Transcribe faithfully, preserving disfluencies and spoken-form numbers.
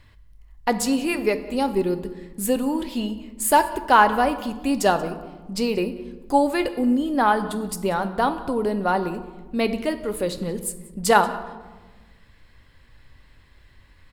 ਅਜਿਹੇ ਵਿਅਕਤੀਆਂ ਵਿਰੁੱਧ ਜ਼ਰੂਰ ਹੀ ਸਖ਼ਤ ਕਾਰਵਾਈ ਕੀਤੀ ਜਾਵੇ ਜਿਹੜੇ ਕੋਵਿਡ ਉੱਨੀ ਨਾਲ ਜੂਝਦਿਆਂ ਦਮ ਤੋੜਨ ਵਾਲੇ ਮੈਡੀਕਲ ਪ੍ਰੋਫੈਸ਼ਨਲਜ਼ ਜਾਂ